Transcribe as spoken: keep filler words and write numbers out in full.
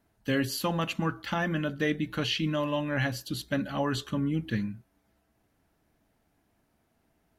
There's so much more time in a day because she no longer has to spend hours commuting.